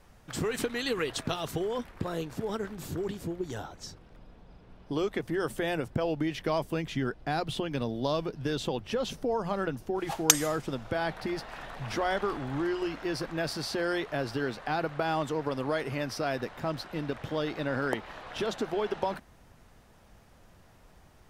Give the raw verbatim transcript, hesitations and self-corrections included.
Very familiar, Rich. Par four, playing four hundred forty-four yards. Luke, if you're a fan of Pebble Beach Golf Links, you're absolutely going to love this hole. Just four hundred forty-four yards from the back tees. Driver really isn't necessary, as there is out of bounds over on the right-hand side that comes into play in a hurry. Just avoid the bunker.